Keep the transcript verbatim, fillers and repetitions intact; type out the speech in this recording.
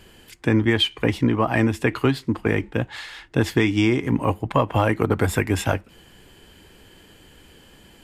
Denn wir sprechen über eines der größten Projekte, das wir je im Europapark oder besser gesagt